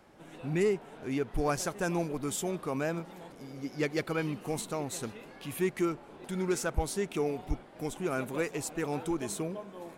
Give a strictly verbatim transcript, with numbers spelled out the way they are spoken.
Mais pour un certain nombre de sons, quand même, il y, y a quand même une constance qui fait que tout nous laisse à penser qu'on peut construire un vrai espéranto des sons.